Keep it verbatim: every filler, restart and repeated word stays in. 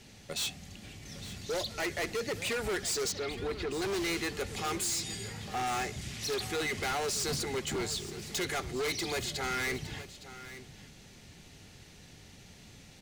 Well, I, I did the PureVert system, which eliminated the pumps uh, to fill your ballast system, which was took up way too much time.